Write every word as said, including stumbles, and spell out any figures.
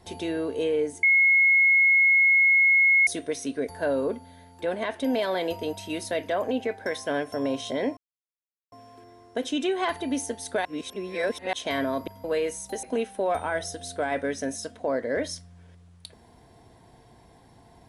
to do is super secret code. Don't have to mail anything to you, so I don't need your personal information. But you do have to be subscribed to your channel, always specifically for our subscribers and supporters.